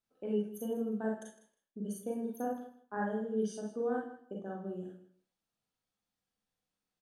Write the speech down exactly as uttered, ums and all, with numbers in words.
heltzen bat besteentzat adegi gisatua eta ogia.